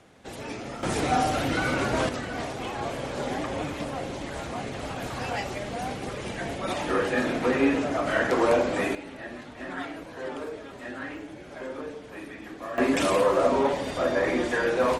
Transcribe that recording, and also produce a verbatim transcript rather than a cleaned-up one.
Your attention, please. America West, Navy Henry, Henry, please meet your party in the lower level by baggage carousel.